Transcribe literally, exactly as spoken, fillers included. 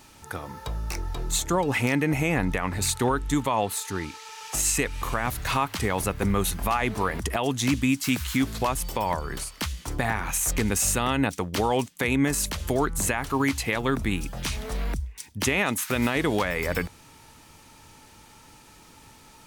Come. Stroll hand in hand down historic Duval Street. Sip craft cocktails at the most vibrant L G B T Q plus bars. Bask in the sun at the world-famous Fort Zachary Taylor Beach. Dance the night away at a